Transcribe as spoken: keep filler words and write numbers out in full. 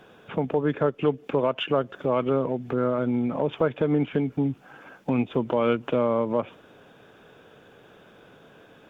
vom Bobbycar Club beratschlagt gerade, ob wir einen Ausweichtermin finden. Und sobald da was